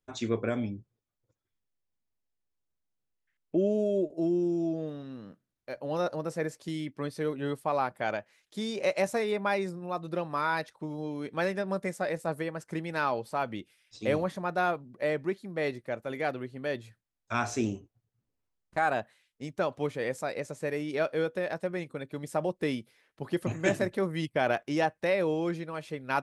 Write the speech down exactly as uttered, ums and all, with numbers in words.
ativa para mim. O, o, é, uma, da- uma das séries que provavelmente eu, eu ia falar, cara, que é- essa aí é mais no lado dramático, mas ainda mantém essa, essa veia mais criminal, sabe? É Sim. uma chamada é, Breaking Bad, cara, tá ligado? Breaking Bad? Ah, sim. Cara, então, poxa, essa, essa série aí, eu, eu até, até brinco, né, que eu me sabotei, porque foi a primeira série que eu vi, cara, e até hoje não achei nada